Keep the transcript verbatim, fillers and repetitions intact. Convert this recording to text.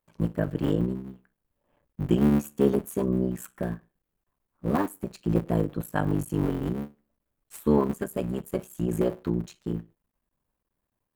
книга времени, дым стелется низко, ласточки летают у самой земли, солнце садится в сизые тучки.